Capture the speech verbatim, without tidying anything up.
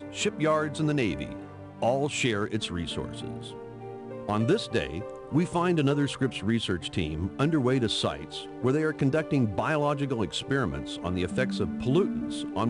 shipyards, and the Navy all share its resources. On this day, we find another Scripps research team underway to sites where they are conducting biological experiments on the effects of pollutants on